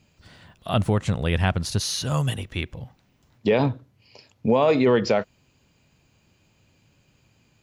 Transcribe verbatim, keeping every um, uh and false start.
Unfortunately, it happens to so many people. Yeah. Well, you're exactly